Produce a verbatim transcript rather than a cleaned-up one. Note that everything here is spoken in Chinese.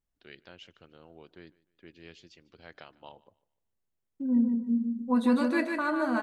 对，但是可能我对对这些事情不太感冒吧。嗯，我觉得对他们来